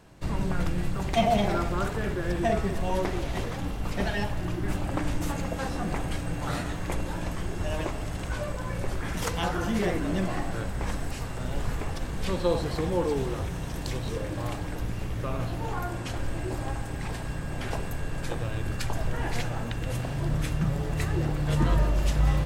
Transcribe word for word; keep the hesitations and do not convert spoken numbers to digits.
Non so se sono l'ora, non so, ma stanno